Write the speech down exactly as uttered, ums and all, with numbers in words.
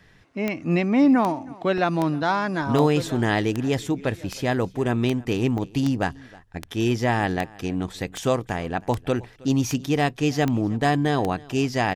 No es una alegría superficial o puramente emotiva, aquella a la que nos exhorta el apóstol, y ni siquiera aquella mundana o aquella